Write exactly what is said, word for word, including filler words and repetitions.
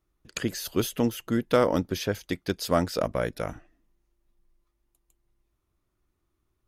Kriegsrüstungsgüter und beschäftigte Zwangsarbeiter.